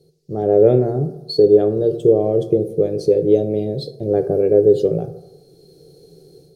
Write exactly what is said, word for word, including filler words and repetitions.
Maradona seria un dels jugadors que influenciaria més en la carrera de Zola.